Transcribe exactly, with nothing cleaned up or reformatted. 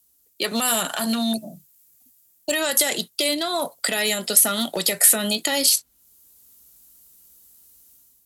いや、まあ、あの、それはじゃあ一定のクライアントさん、お客さんに対し